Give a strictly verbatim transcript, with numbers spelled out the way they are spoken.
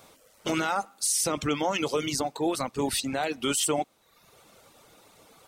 On a simplement une remise en cause un peu au final de ce